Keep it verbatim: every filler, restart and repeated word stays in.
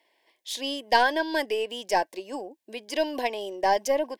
ಶ್ರೀ ದಾನಮ್ಮ ದೇವಿ ಜಾತ್ರೆಯು ವಿಜೃಂಭಣೆಯಿಂದ ಜರುಗುತ್ತದೆ.